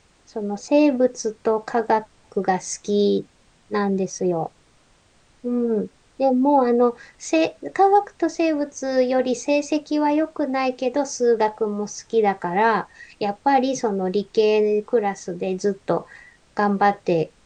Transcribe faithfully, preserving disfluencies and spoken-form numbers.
その生物と科学が好きなんですよ。うん。でも、あの、せ、科学と生物より成績は良くないけど、数学も好きだから、やっぱりその理系クラスでずっと頑張って